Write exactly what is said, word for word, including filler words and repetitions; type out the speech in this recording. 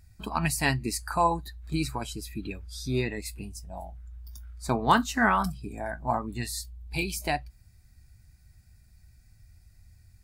To understand this code, please watch this video here that explains it all. So once you're on here, or we just paste that